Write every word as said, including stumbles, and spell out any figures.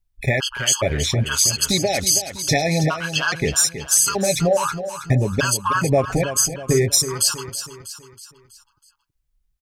cash cutters, Steve Italian markets, so much more, and the best about Quincy.